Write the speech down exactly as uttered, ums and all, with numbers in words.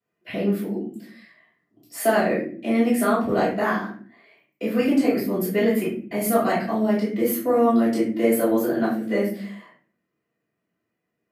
painful. So, in an example like that, if we can take responsibility, it's not like, oh, I did this wrong, I did this, I wasn't enough of this.